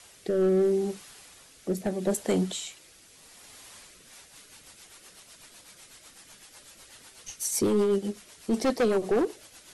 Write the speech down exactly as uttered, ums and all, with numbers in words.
Então, eu gostava bastante. Sim. E tu tem algum?